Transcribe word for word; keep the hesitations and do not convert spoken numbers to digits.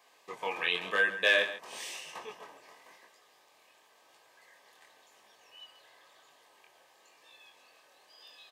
Beautiful Rainbird Day.